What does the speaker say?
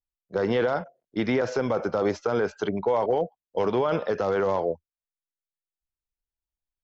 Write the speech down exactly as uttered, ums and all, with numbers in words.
Gainera, hiria zenbat eta biztanlez trinkoago, orduan eta beroago.